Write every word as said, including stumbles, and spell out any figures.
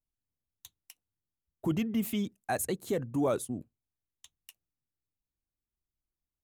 Kududdufi a tsakiyar duwatsu